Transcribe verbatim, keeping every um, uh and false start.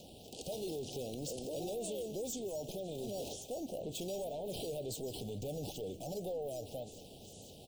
Pendulum fins, and those are those are your alternative. But you know what? I want to show you how this works with a demonstrator. I'm going to go around front.